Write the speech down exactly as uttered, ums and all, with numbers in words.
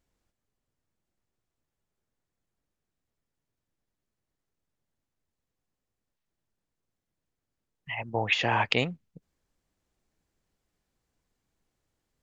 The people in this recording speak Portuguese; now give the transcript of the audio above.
É bom charque, hein?